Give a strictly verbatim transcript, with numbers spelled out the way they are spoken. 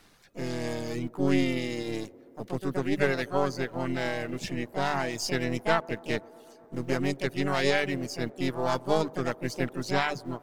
eh, in cui ho potuto vivere le cose con eh, lucidità e serenità, perché indubbiamente fino a ieri mi sentivo avvolto da questo entusiasmo